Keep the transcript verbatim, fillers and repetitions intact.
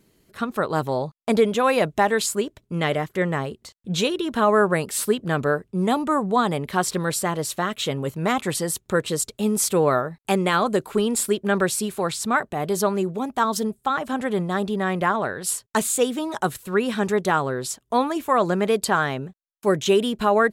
comfort level, and enjoy a better sleep night after night. J D Power ranks Sleep Number number one in customer satisfaction with mattresses purchased in-store. And now the Queen Sleep Number C four Smart Bed is only one thousand five hundred ninety-nine dollars, a saving of three hundred dollars, only for a limited time. For J D Power,